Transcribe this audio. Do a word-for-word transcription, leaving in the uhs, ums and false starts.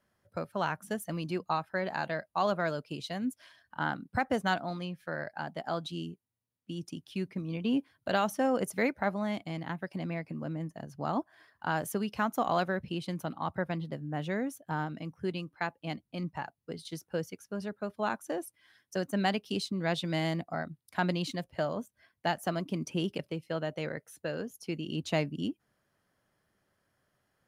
prophylaxis, and we do offer it at our, all of our locations. Um, PrEP is not only for uh, the L G B T Q community, but also it's very prevalent in African-American women as well. Uh, so we counsel all of our patients on all preventative measures, um, including PrEP and N PEP, which is post-exposure prophylaxis. So it's a medication regimen or combination of pills that someone can take if they feel that they were exposed to the H I V.